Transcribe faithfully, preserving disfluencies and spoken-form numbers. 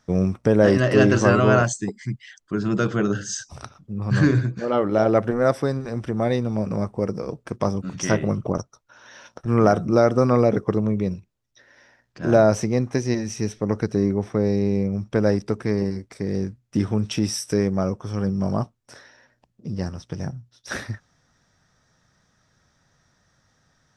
Un En la, en peladito la dijo tercera no algo. ganaste, por eso no te acuerdas. No, no. No, la, la, la primera fue en, en primaria y no, me- no me acuerdo qué pasó. Ok, Estaba como en cuarto. Pero no, la, la verdad no la recuerdo muy bien. claro. La siguiente, si, si es por lo que te digo, fue un peladito que, que dijo un chiste maluco sobre mi mamá y ya nos peleamos.